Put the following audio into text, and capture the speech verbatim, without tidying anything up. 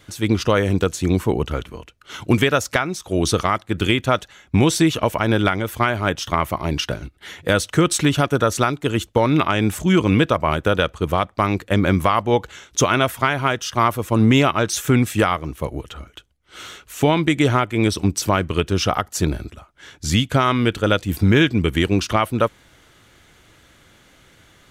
wegen Steuerhinterziehung verurteilt wird. Und wer das ganz große Rad gedreht hat, muss sich auf eine lange Freiheitsstrafe einstellen. Erst kürzlich hatte das Landgericht Bonn einen früheren Mitarbeiter der Privatbank M M Warburg zu einer Freiheitsstrafe von mehr als fünf Jahren verurteilt. Vorm B G H ging es um zwei britische Aktienhändler. Sie kamen mit relativ milden Bewährungsstrafen davon.